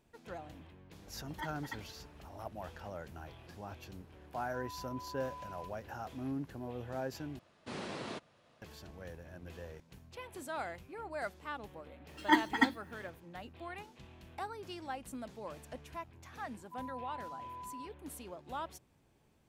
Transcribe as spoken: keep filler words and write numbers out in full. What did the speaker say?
Thrilling. Sometimes there's a lot more color at night. Watching fiery sunset and a white hot moon come over the horizon. Magnificent way to end the day. Chances are you're aware of paddleboarding, but have you ever heard of nightboarding? L E D lights on the boards attract tons of underwater life, so you can see what lobsters